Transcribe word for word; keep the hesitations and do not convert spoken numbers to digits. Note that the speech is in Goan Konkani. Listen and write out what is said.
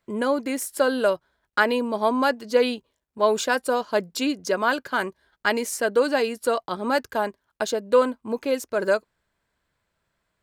णव दीस चललो आनी मोहम्मदजई वंशाचो हज्जी जमालखान आनी सदोजाईचो अहमदखान अशे दोन मुखेल स्पर्धक